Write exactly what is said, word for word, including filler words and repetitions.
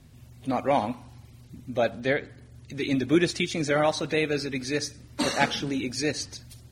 not wrong, but there, in the Buddhist teachings, there are also devas that exist, that actually exist